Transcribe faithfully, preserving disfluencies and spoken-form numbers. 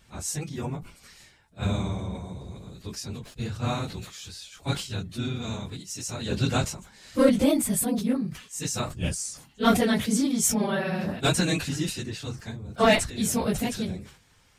à Saint-Guillaume. Euh, donc c'est un opéra, donc je, je crois qu'il y a deux, euh, oui c'est ça, il y a deux dates. Pole dance à Saint-Guillaume. C'est ça. Yes. L'antenne inclusive, ils sont. Euh... L'antenne inclusive fait des choses quand même. Très, ouais, très, ils sont au taquet.